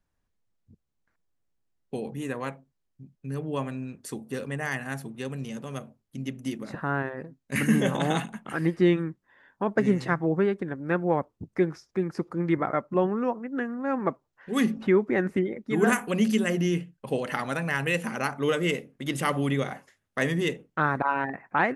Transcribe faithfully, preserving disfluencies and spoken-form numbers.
โอ้พี่แต่ว่าเนื้อวัวมันสุกเยอะไม่ได้นะสุกเยอะมันเหนียวต้องแบบกินดิบๆอ่ะ ใช่มันเหนียวอันนี้จริงเพราะ เอไปกินชาบูอพี่จะกินแบบเนื้อวัวแบบกึ่งกึ่งสุกกึ่งดิบอะแบบลงลวกนิดนึงเริ่มแบบอุ้ยผิวเปลี่ยนสีกินแล้วรู้ละวันนี้กินอะไรดีโอ้โหถามมาตั้งนานไม่ได้สาระรู้แล้วพี่ไปกินชาบูดีกว่าไปไหมพี่อ่าได้ไป